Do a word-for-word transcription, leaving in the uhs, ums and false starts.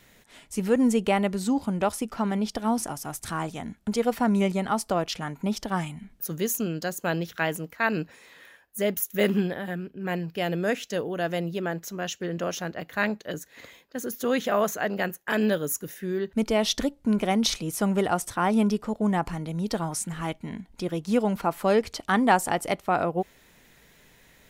Sie würden sie gerne besuchen, doch sie kommen nicht raus aus Australien und ihre Familien aus Deutschland nicht rein. Zu wissen, dass man nicht reisen kann, selbst wenn ähm, man gerne möchte oder wenn jemand zum Beispiel in Deutschland erkrankt ist, das ist durchaus ein ganz anderes Gefühl. Mit der strikten Grenzschließung will Australien die Corona-Pandemie draußen halten. Die Regierung verfolgt, anders als etwa Europa,